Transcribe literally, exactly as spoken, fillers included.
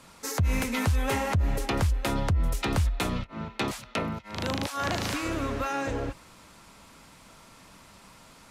Don't wanna feel bad.